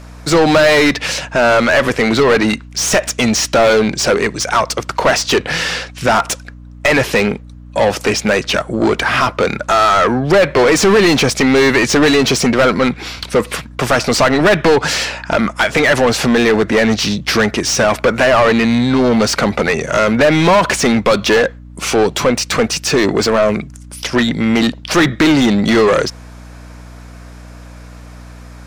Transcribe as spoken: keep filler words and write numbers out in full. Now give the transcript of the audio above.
was all made, um, everything was already set in stone, so it was out of the question that anything of this nature would happen. Uh, Red Bull, it's a really interesting move, it's a really interesting development for professional cycling. Red Bull, um, I think everyone's familiar with the energy drink itself, but they are an enormous company. Um, their marketing budget for twenty twenty-two was around three, mil three billion euros.